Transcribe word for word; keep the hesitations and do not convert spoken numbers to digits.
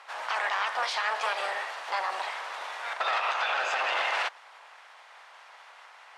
அவரோட ஆத்மா சாந்தி அடையும் நான் நம்புறேன்.